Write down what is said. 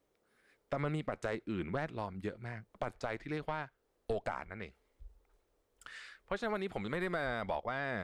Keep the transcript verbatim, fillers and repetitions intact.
แต่มันมีปัจจัยอื่นแวดล้อมเยอะมากปัจจัยที่เรียกว่าโอกาสนั่นเองเพราะฉะนั้นวันนี้ผมไม่ได้มาบอกว่า